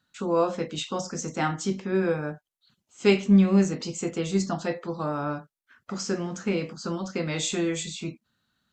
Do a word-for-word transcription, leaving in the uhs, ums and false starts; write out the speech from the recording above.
show-off. Et puis je pense que c'était un petit peu euh, fake news et puis que c'était juste en fait pour, euh, pour se montrer, pour se montrer. Mais je, je suis